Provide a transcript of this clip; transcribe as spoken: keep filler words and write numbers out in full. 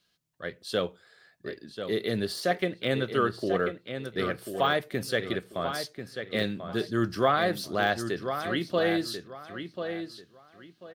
right? So, right. so in the second and the third the quarter, and the they third had quarter, five consecutive had punts, five consecutive and punts, the, their drives and lasted their drives three plays, lasted three plays, three plays.